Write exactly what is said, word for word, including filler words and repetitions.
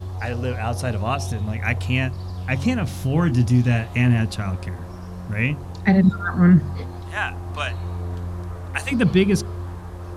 I live outside of Austin. Like I can't, I can't afford to do that and add childcare, right? I didn't know that one. Yeah, but I think the biggest